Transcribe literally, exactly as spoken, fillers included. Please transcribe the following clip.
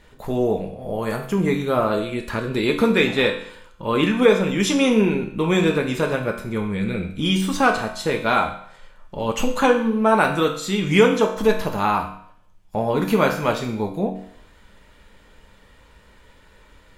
고, 어, 양쪽 얘기가 이게 다른데, 예컨대 이제, 어, 일부에서는 유시민 노무현재단 이사장 같은 경우에는 이 수사 자체가, 어, 총칼만 안 들었지, 위헌적 쿠데타다. 어, 이렇게 말씀하시는 거고,